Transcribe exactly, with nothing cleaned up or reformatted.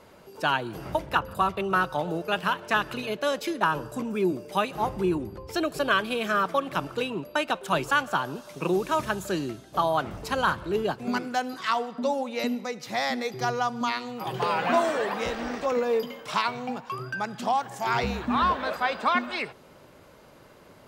ใจพบกับความเป็นมาของหมูกระทะจากครีเอเตอร์ชื่อดังคุณวิว Point of View สนุกสนานเฮฮาปนขำกลิ้งไปกับฉ่อยสร้างสรรค์รู้เท่าทันสื่อตอนฉลาดเลือกมันดันเอาตู้เย็นไปแช่ในกะละมังตู้เย็นก็เลยพังมันช็อตไฟอ้าวมันไฟช็อตนี่